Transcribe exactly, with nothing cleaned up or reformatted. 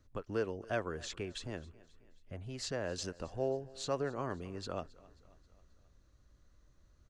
but little ever escapes him, and he says that the whole Southern army is up.